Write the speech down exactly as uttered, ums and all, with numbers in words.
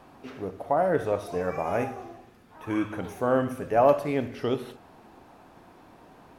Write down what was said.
requires us thereby to confirm fidelity and truth